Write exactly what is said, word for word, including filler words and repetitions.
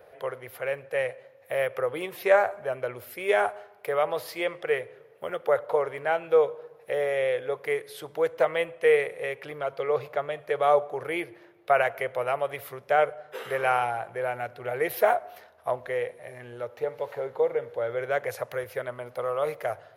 por diferentes eh, provincias de Andalucía, que vamos siempre, bueno, pues coordinando eh, lo que supuestamente eh, climatológicamente va a ocurrir para que podamos disfrutar de la, de la naturaleza, aunque en los tiempos que hoy corren, pues es verdad que esas predicciones meteorológicas